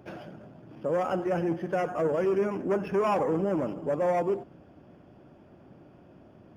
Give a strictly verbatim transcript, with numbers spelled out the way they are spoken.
سواء لأهل الكتاب أو غيرهم، والحوار عموما وضوابط